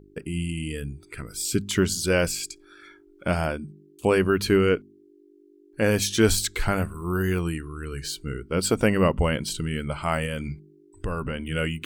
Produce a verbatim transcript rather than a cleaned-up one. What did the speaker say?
and kind of citrus zest uh, flavor to it. And it's just kind of really, really smooth. That's the thing about Blanton's to me in the high-end bourbon. You know, you